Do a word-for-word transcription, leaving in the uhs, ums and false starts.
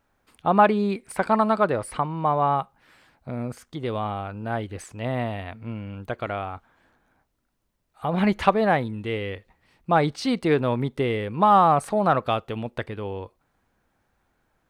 あまり魚の中ではサンマは、うん、好きではないですね。うん、だからあまり食べないんで、まあいちいというのを見て、まあそうなのかって思ったけど、